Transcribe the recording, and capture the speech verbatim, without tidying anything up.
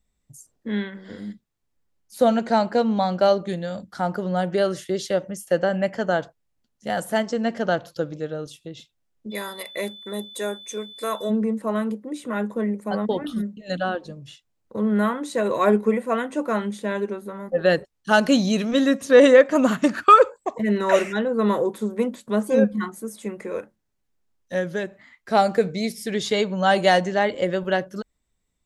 Hmm. Sonra kanka mangal günü. Kanka bunlar bir alışveriş yapmış. Seda ne kadar, yani sence ne kadar tutabilir alışveriş? Yani et, met, cart, curtla on bin falan gitmiş mi? Alkollü falan Kanka var otuz mı? bin lira harcamış. Onu ne almış ya? Alkolü falan çok almışlardır o zaman. Evet. Kanka yirmi litreye yakın alkol. E, normal o zaman otuz bin tutması imkansız çünkü. Evet. Kanka bir sürü şey, bunlar geldiler eve bıraktılar.